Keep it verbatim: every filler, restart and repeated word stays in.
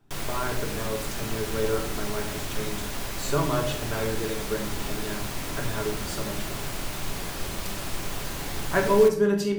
Five, but now it's ten years later, and my life has changed so much, and now you're getting a brand new Kenya. I'm having so much fun. I've always been a team